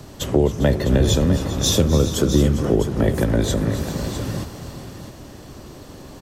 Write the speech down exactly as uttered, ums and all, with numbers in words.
Export mechanism similar to the import mechanism.